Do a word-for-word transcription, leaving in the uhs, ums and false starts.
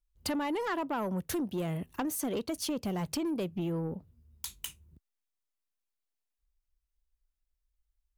Tamanin a raba wa mutum biyar, amsar ita ce talatin da biyu.